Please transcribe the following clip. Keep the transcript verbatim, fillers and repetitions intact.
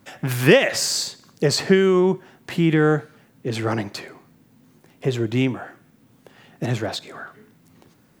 This is who Peter is running to, his Redeemer and his rescuer.